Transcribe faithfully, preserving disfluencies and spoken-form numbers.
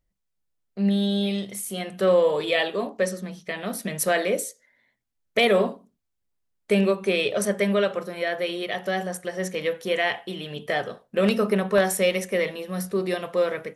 mil ciento y algo pesos mexicanos mensuales, pero tengo que, o sea, tengo la oportunidad de ir a todas las clases que yo quiera ilimitado. Lo único que no puedo hacer es que del mismo estudio no puedo repetir